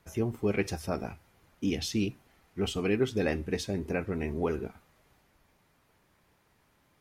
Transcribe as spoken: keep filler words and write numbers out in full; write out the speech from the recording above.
La operación fue rechazada y, así, los obreros de la empresa entraron en huelga.